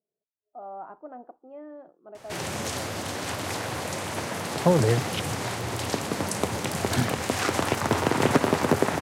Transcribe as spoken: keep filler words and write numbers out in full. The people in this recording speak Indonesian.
Eee, aku nangkepnya mereka itu Oh, udah ya?